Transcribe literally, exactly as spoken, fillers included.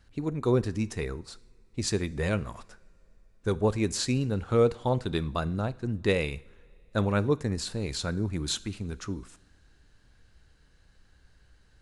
He wouldn't go into details. He said he dare not. That what he had seen and heard haunted him by night and day, and when I looked in his face, I knew he was speaking the truth.